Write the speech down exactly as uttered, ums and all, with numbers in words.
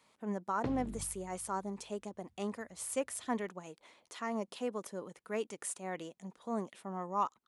From the bottom of the sea I saw them take up an anchor of six hundred weight, tying a cable to it with great dexterity and pulling it from a rock.